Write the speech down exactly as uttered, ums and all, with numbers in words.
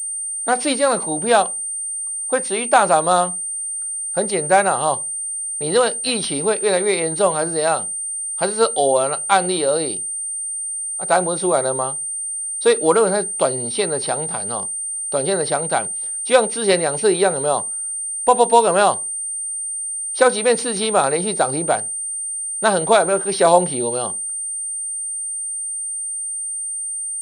那至于这样的股票会持续大涨吗？很简单啦、啊、哈，你认为疫情会越来越严重，还是怎样？还是是偶然的案例而已？啊，答案不是出来了吗？所以我认为它是短线的强弹哦，短线的强弹，就像之前两次一样，有没有？啵啵啵，有没有？消息面刺激嘛，连续涨停板，那很快有没有个小红旗？有没有？